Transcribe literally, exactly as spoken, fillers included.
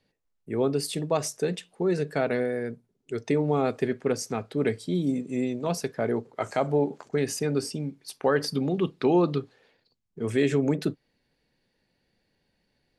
Eu ando assistindo bastante coisa, cara. É, Eu tenho uma T V por assinatura aqui e, e, nossa, cara, eu acabo conhecendo, assim, esportes do mundo todo. Eu vejo muito